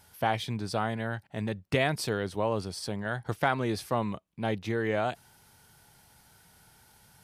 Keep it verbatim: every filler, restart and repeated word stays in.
fashion designer, and a dancer as well as a singer. Her family is from Nigeria.